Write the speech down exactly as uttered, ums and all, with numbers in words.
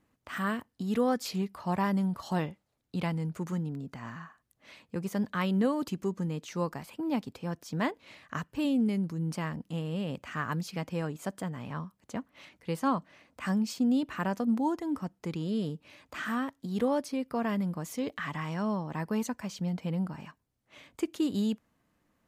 다 이루어질 거라는 걸 이라는 부분입니다. 여기선 I know 뒷부분에 주어가 생략이 되었지만 앞에 있는 문장에 다 암시가 되어 있었잖아요. 그죠? 그래서 당신이 바라던 모든 것들이 다 이루어질 거라는 것을 알아요 라고 해석하시면 되는 거예요. 특히 이